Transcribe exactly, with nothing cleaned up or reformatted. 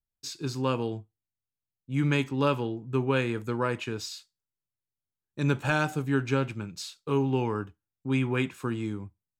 is level. You make level the way of the righteous. In the path of your judgments, O Lord, we wait for you.